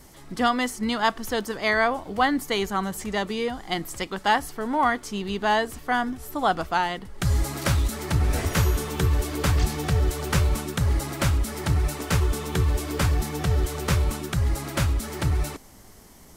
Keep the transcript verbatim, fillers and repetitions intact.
Don't miss new episodes of Arrow Wednesdays on the C W, and stick with us for more T V buzz from Celebified.